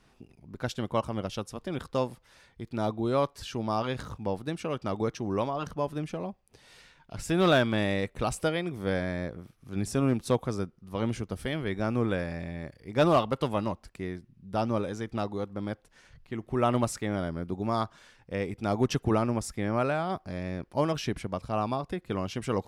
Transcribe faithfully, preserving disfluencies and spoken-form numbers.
ביקשתי מכל אחד מראשי הצוותים לכתוב התנהגויות שהוא מעריך בעובדים שלו, התנהגויות שהוא לא מעריך בעובדים שלו. עשינו להם קלאסטרינג, ו- וניסינו למצוא כזה דברים משותפים, והגענו ל- הגענו להרבה תובנות, כי דנו על איזה התנהגויות באמת, כאילו כולנו מסכימים עליהם. לדוגמה, התנהגות שכולנו מסכימים עליה, ownership שבהתחלה אמרתי, כאילו אנשים שלא,